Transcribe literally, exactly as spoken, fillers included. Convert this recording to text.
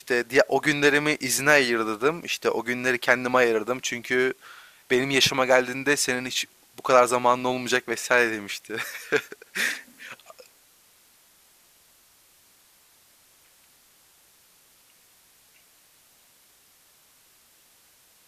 İşte diye o günlerimi izne ayırdım. İşte o günleri kendime ayırdım. Çünkü benim yaşıma geldiğinde senin hiç bu kadar zamanın olmayacak vesaire demişti.